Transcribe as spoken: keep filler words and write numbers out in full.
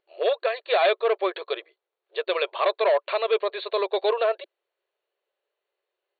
ମୁଁ କାହିଁକି ଆୟକର ପଇଠ କରିବି ଯେତେବେଳେ ଭାରତର ଅଠାନବେ ପ୍ରତିଶତ ଲୋକ କରୁନାହାନ୍ତି?